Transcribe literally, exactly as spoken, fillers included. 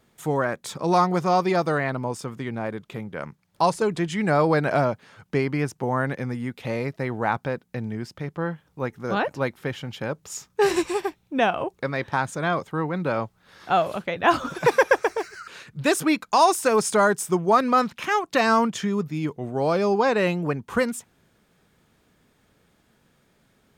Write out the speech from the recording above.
for it, along with all the other animals of the United Kingdom. Also, did you know when a baby is born in the U K, they wrap it in newspaper, like the what? like fish and chips? No. And they pass it out through a window. Oh, okay, no. This week also starts the one-month countdown to the royal wedding when Prince